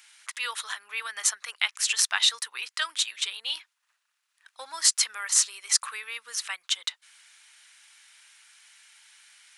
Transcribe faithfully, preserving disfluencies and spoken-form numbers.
To be awful hungry when there's something extra special to eat, don't you, Janie? Almost timorously this query was ventured.